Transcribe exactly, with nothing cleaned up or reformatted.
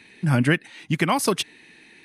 one hundred. You can also